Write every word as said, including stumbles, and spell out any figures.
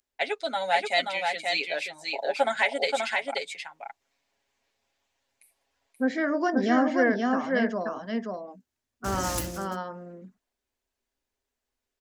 还是不能完全支持自己的生活，我可能还是得可能还是得去上班。可是如果你要是你要是找那种嗯嗯